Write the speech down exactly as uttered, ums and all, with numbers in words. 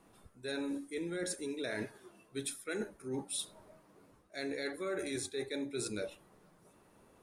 then invades England with French troops, and Edward is taken prisoner.